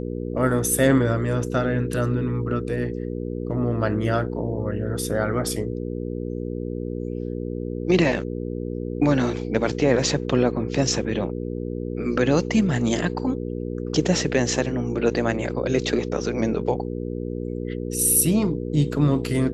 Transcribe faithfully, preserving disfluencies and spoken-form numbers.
O no sé, me da miedo estar entrando en un brote como maníaco o yo no sé, algo así. Mira, bueno, de partida gracias por la confianza, pero ¿brote maníaco? ¿Qué te hace pensar en un brote maníaco? El hecho que estás durmiendo poco. Sí, y como que